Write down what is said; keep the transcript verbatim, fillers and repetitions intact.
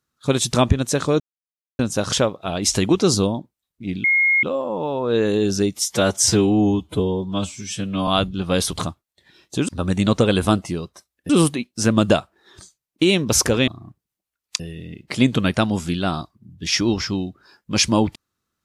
יכול להיות שטראמפ ינצח, יכול להיות ינצח. עכשיו, ההסתייגות הזו היא לא איזו הצטעצעות או משהו שנועד לבאס אותך. במדינות הרלוונטיות, זה מדע. אם בסקרים קלינטון הייתה מובילה בשיעור שהוא משמעותי